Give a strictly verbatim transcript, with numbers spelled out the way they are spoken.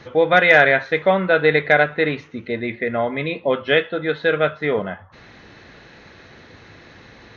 può variare a seconda delle caratteristiche dei fenomeni oggetto di osservazione.